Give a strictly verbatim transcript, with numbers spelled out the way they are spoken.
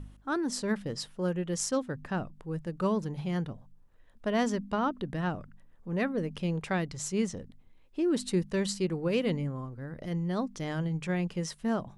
On the surface floated a silver cup with a golden handle, but as it bobbed about, whenever the king tried to seize it, he was too thirsty to wait any longer and knelt down and drank his fill.